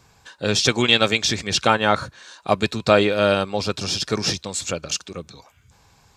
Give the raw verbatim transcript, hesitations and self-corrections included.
szczególnie na większych mieszkaniach, aby tutaj może troszeczkę ruszyć tą sprzedaż, która była.